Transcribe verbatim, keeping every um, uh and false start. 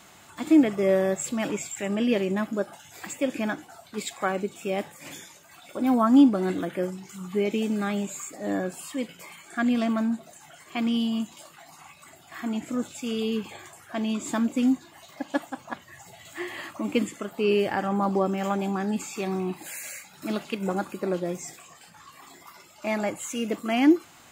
I think that the smell is familiar enough, but I still cannot describe it yet. Pokoknya wangi banget, like a very nice uh, sweet honey lemon, honey honey fruity, honey something. Mungkin seperti aroma buah melon yang manis yang nyelekit banget gitu loh guys. And let's see the plant.